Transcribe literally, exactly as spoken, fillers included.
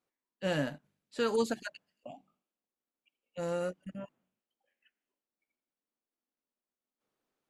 ええ。それ大阪ですか？ええ。